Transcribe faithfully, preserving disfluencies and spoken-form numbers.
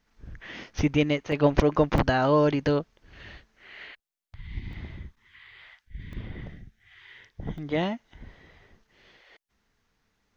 Si tiene, se compró un computador y todo. ¿Ya?